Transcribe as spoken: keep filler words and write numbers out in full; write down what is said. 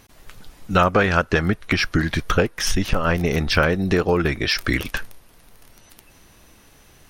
Dabei hat der mitgespülte Dreck sicher eine entscheidende Rolle gespielt.